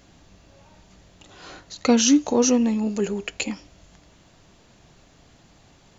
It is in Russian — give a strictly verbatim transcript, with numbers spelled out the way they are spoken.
скажи кожаные ублюдки